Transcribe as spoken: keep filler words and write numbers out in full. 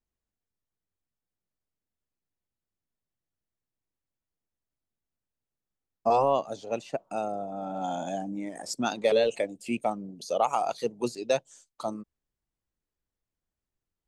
اه، اشغال شقة. يعني اسماء جلال كانت فيه، كان بصراحة اخر جزء ده كان